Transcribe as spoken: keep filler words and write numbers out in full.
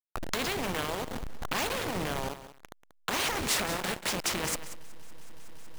They didn't know. I didn't know. I had childhood P T S D.